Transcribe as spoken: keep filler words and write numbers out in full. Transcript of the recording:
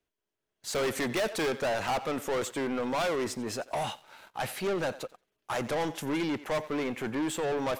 So if you get to it, that happened for a student of mine recently, say, oh, I feel that I don't really properly introduce all of my